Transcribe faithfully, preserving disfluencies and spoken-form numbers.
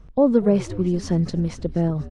All the rest will you send to Mister Bell.